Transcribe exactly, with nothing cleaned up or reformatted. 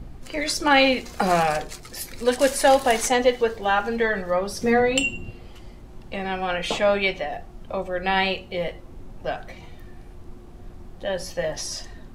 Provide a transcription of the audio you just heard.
Here's my uh, liquid soap. I scented with lavender and rosemary. And I want to show you that overnight it, look, does this.